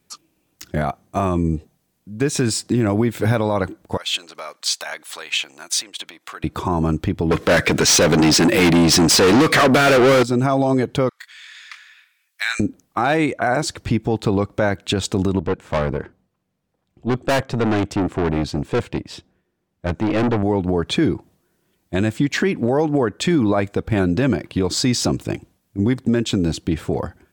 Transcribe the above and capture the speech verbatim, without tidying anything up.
Yeah. Um, this is, you know, we've had a lot of questions about stagflation. That seems to be pretty common. People look back at the seventies and eighties and say, look how bad it was and how long it took. And I ask people to look back just a little bit farther. Look back to the nineteen forties and fifties, at the end of World War Two. And if you treat World War Two like the pandemic, you'll see something. And we've mentioned this before.